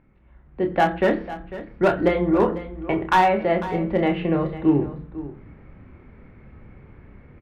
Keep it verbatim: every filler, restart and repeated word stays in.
The Duchess, Rutland Road, and I S S International School.